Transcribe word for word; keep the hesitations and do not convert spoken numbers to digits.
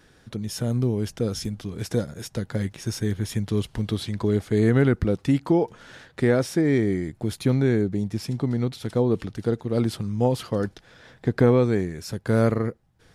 Sintonizando esta, esta, esta K X S F ciento dos punto cinco F M, le platico que hace cuestión de veinticinco minutos acabo de platicar con Alison Mosshart, que acaba de sacar